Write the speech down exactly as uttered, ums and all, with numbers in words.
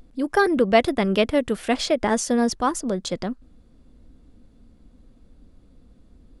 You can't do better than get her to fresh it as soon as possible, Chitam.